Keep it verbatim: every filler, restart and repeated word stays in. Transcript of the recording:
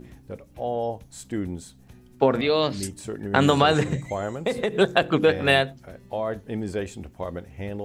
Por Dios, ando mal de la cultura general.